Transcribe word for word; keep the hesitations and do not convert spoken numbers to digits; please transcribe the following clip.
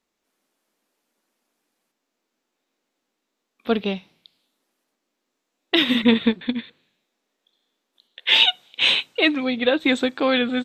¿Por qué? Es muy gracioso cómo eres